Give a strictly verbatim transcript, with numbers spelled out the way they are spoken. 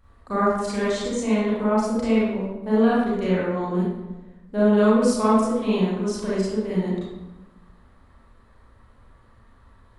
Garth stretched his hand across the table and left it there a moment, though no responsive hand was placed within it.